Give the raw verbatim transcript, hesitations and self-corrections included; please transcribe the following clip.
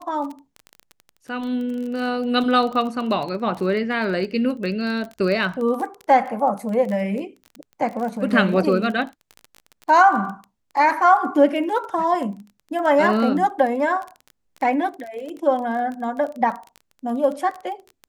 không? Xong uh, ngâm lâu không, xong bỏ cái vỏ chuối đấy ra, lấy cái nước đấy uh, tưới à? Ừ, vứt tẹt cái vỏ chuối ở đấy. Vứt tẹt cái vỏ chuối. Vứt thẳng vỏ chuối thì... vào đất. Không, à không, tưới cái nước thôi. Nhưng mà nhá, ừ. cái nước đấy nhá, cái nước đấy thường là nó đậm đặc, nó nhiều chất đấy.